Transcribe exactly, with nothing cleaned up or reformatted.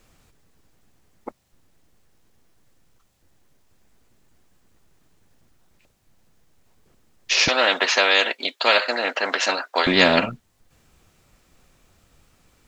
Yo no la empecé a ver y toda la gente me está empezando a spoilear.